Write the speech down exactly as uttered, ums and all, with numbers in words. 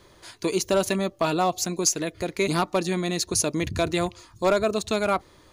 तो इस तरह से मैं पहला ऑप्शन को सिलेक्ट करके यहाँ पर जो है मैंने इसको सबमिट कर दिया हो। और अगर दोस्तों अगर आप